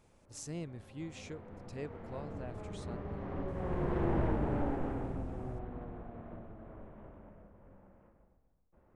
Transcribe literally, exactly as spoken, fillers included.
The same if you shook the tablecloth after Sunday.